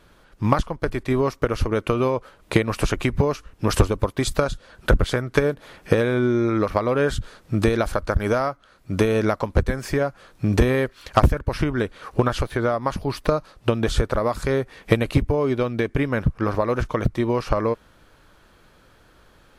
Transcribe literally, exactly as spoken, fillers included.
más competitivos, pero sobre todo que nuestros equipos, nuestros deportistas representen el, los valores de la fraternidad, de la competencia, de hacer posible una sociedad más justa donde se trabaje en equipo y donde primen los valores colectivos a los